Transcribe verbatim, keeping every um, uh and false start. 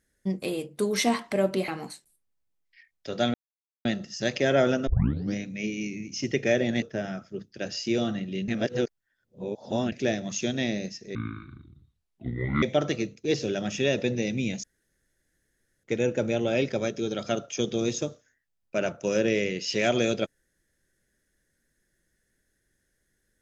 eh, tuyas propias, digamos. Totalmente. Sabes que ahora hablando me, me hiciste caer en esta frustración, en el o o mezcla de emociones. eh, hay partes que eso, la mayoría depende de mí. Así, querer cambiarlo a él, capaz que tengo que trabajar yo todo eso para poder eh, llegarle de otra